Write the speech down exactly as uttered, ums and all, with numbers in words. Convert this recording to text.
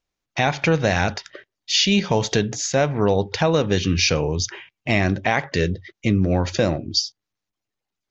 After that, she hosted several television shows and acted in more films.